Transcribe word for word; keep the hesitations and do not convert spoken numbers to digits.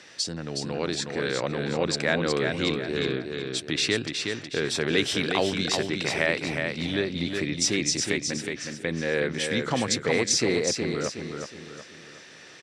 Siden er nogle nordisk, og nogle nordisk er noget helt øh, specielt, så jeg vil ikke helt afvise, at det kan have en lille likviditetseffekt. Men, men øh, hvis vi kommer tilbage til Ap Møller,